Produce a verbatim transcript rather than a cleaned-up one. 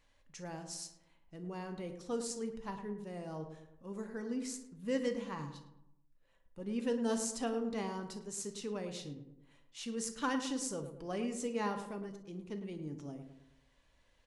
dress and wound a closely patterned veil over her least vivid hat. But even thus toned down to the situation, she was conscious of blazing out from it inconveniently.